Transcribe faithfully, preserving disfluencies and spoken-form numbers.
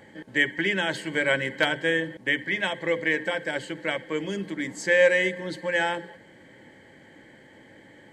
deplina suveranitate, deplina proprietate asupra pământului țărei, cum spunea,